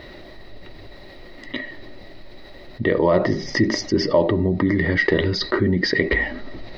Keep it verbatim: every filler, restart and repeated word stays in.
Der Ort ist Sitz des Automobilherstellers Koenigsegg.